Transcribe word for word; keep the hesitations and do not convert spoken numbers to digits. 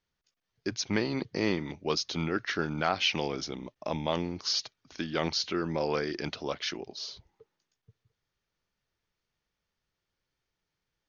Its main aim was to nurture nationalism amongst the youngster Malay intellectuals.